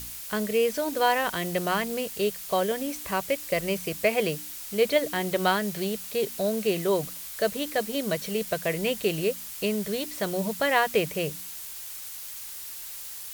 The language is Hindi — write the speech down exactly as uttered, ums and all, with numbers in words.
अंग्रेजों द्वारा अंडमान में एक कॉलोनी स्थापित करने से पहले, लिटिल अंडमान द्वीप के ओंगे लोग कभी कभी मछली पकड़ने के लिए इन द्वीप समूह पर आते थे।